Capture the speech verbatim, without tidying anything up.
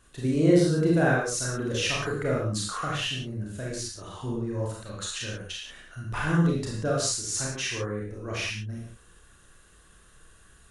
To the ears of the devout sounded the shock of guns crashing in the face of the Holy Orthodox Church and pounding to dust the sanctuary of the Russian nation.